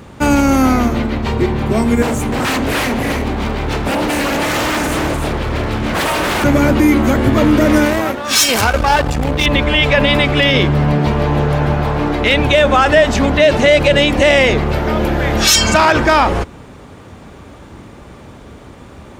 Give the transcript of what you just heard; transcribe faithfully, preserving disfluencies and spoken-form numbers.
कांग्रेस गठबंधन है। हर बात झूठी निकली कि नहीं निकली? इनके वादे झूठे थे कि नहीं थे? साल का